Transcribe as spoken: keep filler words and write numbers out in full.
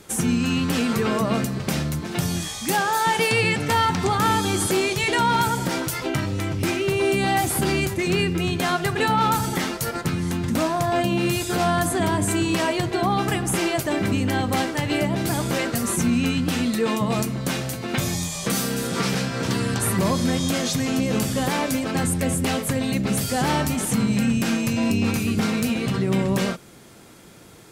Синий лед горит, как пламя, синий лед. И если ты в меня влюблен, твои глаза сияют добрым светом. Виноват, наверное, в этом синий лед. Словно нежными руками нас коснется лепестками синий лед.